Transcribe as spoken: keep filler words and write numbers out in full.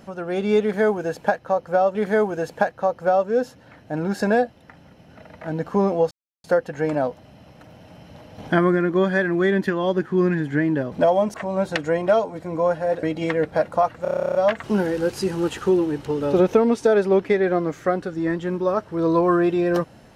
of the radiator here with this petcock valve here with this petcock valve is, and loosen it, and the coolant will start to drain out. And we're going to go ahead and wait until all the coolant is drained out. Now once coolant is drained out, we can go ahead radiator petcock valve. Alright, let's see how much coolant we pulled out. So the thermostat is located on the front of the engine block where the lower radiator